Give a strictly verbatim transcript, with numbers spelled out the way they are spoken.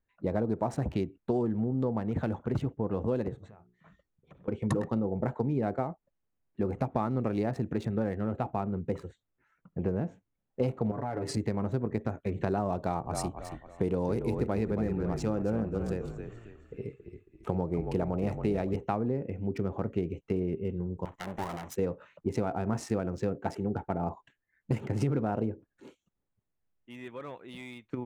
Y acá lo que pasa es que todo el mundo maneja los precios por los dólares. O sea, por ejemplo, vos cuando compras comida acá, lo que estás pagando en realidad es el precio en dólares, no lo estás pagando en pesos. ¿Entendés? Es como raro ese sistema, no sé por qué está instalado acá así. Pero este país depende demasiado del dólar, entonces eh, como que, que la moneda esté ahí estable es mucho mejor que, que esté en un constante balanceo. Y ese además ese balanceo casi nunca es para abajo, es casi siempre para arriba. Y bueno, y tu